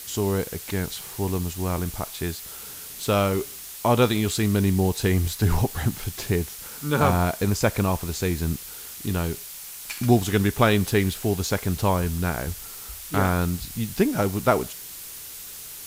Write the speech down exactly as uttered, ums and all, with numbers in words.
saw it against Fulham as well in patches. So I don't think you'll see many more teams do what Brentford did no. uh, in the second half of the season. You know, Wolves are going to be playing teams for the second time now, yeah. and you'd think that would, that would